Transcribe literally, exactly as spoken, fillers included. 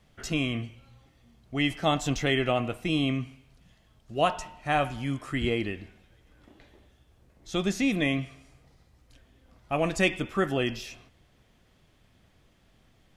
We've concentrated on the theme, what have you created? So this evening, I want to take the privilege